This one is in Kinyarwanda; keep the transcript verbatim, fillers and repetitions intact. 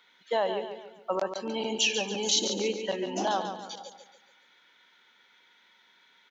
byayo abatumyeyo incuro nyinshi ntibitabire inama